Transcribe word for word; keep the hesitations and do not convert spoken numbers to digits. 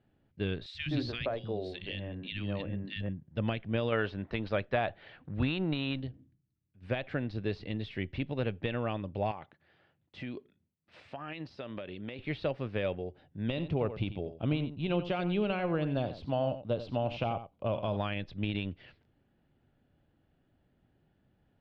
the Susan Cycles and, and you know, and, and, and the Mike Millers and things like that. We need veterans of this industry, people that have been around the block, to find somebody, make yourself available, mentor, mentor people. people. I mean, you know, John, you and I were in that small that small shop uh, alliance meeting.